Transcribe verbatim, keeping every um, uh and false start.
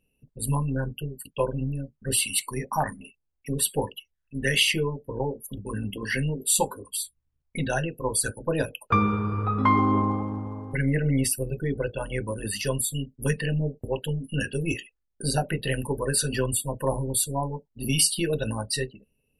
з моменту вторгнення російської армії і у спорті. Дещо про футбольну дружину Соколос. І далі про все по порядку. Прем'єр-міністр Великої Британії Борис Джонсон витримав вотум недовіри. За підтримку Бориса Джонсона проголосувало двісті одинадцять